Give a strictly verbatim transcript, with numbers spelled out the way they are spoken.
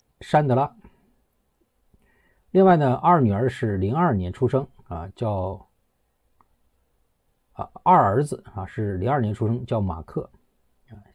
山德拉。另外呢，二女儿是零二年出生啊，叫啊二儿子啊是零二年出生，叫马克啊，